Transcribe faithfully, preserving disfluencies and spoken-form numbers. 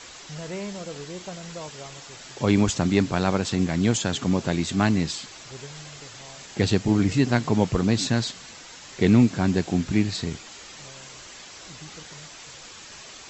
Oímos también palabras engañosas como talismanes que se publicitan como promesas que nunca han de cumplirse.